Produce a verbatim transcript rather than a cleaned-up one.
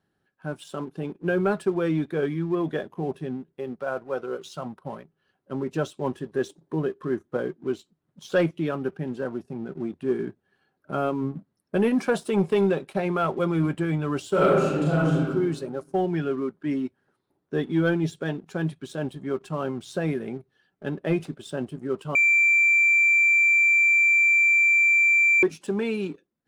have something. No matter where you go, you will get caught in, in bad weather at some point. And we just wanted this bulletproof boat. Was safety underpins everything that we do. Um, an interesting thing that came out when we were doing the research in terms of cruising, a formula would be that you only spent twenty percent of your time sailing and eighty percent of your time, which to me